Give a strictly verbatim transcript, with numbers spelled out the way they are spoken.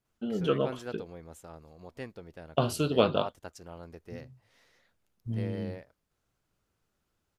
うんじゃそういう感じだとなくて。思います。あの、もうテントみたいなあ、感じで、そういうとこなんだ。バーって立ち並んでて、うん。で、